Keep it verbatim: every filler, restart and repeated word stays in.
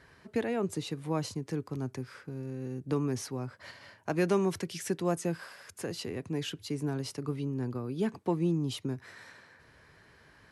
opierający się właśnie tylko na tych y, domysłach. A wiadomo, w takich sytuacjach chce się jak najszybciej znaleźć tego winnego. Jak powinniśmy